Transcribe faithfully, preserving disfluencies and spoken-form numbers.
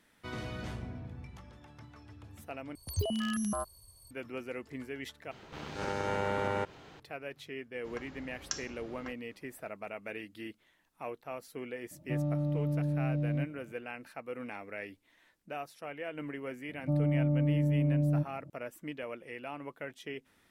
سلامونه د دوه زره پنځه ویشت کال دا چې د ورید میاشتې له اوومې نیټې سره برابرېږي او تاسو له اس پی اس پښتو څخه د نن ورځې لاند خبرونه اورئ. د استرالیا لومړي وزیر انټونی البنيزي نن سهار په رسمي ډول اعلان وکړ چې